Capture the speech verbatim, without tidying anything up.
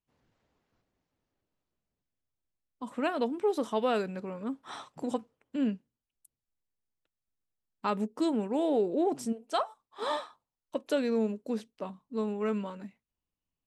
아, 그래? 나 홈플러스 가봐야겠네, 그러면. 그거, 갑- 응. 아, 묶음으로? 오, 진짜? 갑자기 너무 먹고 싶다. 너무 오랜만에.